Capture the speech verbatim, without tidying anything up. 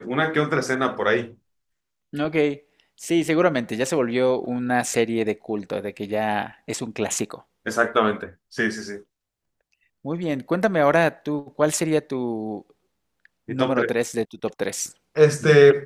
una que otra escena por ahí. Ok, sí, seguramente ya se volvió una serie de culto, de que ya es un clásico. Exactamente. Sí, sí, sí. Muy bien, cuéntame ahora tú, ¿cuál sería tu Mi top número tres. tres de tu top tres? Este,